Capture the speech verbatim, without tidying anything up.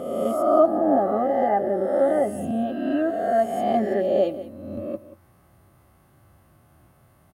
Es fundador de la productora de cine New York Entertainment.